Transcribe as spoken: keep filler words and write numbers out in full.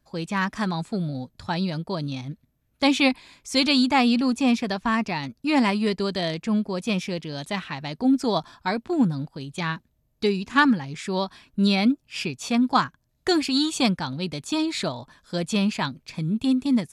回家看望父母，团圆过年。但是随着“一带一路”建设的发展，越来越多的中国建设者在海外工作而不能回家。对于他们来说，年是牵挂，更是一线岗位的坚守和肩上沉甸甸的